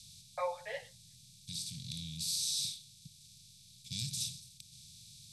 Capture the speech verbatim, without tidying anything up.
Auch nicht. Bist du aus Holz?